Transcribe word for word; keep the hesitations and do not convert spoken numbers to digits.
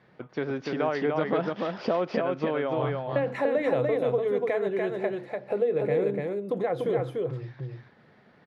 就是起到一个这么消遣的作用啊。但是太累了，累了，最后就是干的，就是太太累了，感觉感觉做不下去了。